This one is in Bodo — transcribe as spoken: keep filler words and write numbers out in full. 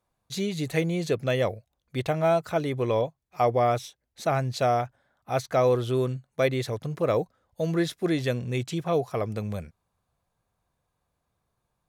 जि जिथाइनि जोबनायाव, बिथाङा खालिबोल' आवाज, शहंशाह, आज का अर्जुन बायदि सावथुनफोराव अमरीश पुरीजों नैथि फाव खालामदोंमोन।